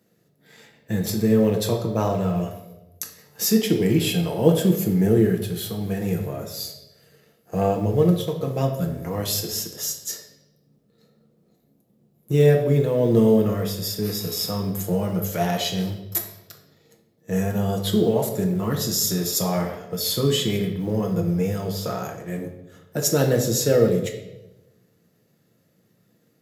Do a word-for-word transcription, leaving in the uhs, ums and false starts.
And today I want to talk about uh, a situation all too familiar to so many of us. Um, I want to talk about the narcissist. Yeah, we all know a narcissist as some form of fashion. And uh, too often narcissists are associated more on the male side, and that's not necessarily true.